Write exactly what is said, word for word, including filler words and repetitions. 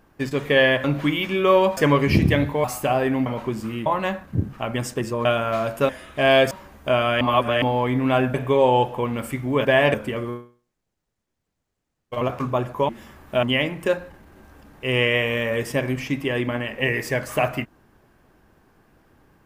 Nel senso che tranquillo, siamo riusciti ancora a stare in un così, abbiamo speso uh, tre, eh, uh, ma in un albergo con figure aperti, avevo sul balcone, uh, niente, e siamo riusciti a rimanere, e siamo stati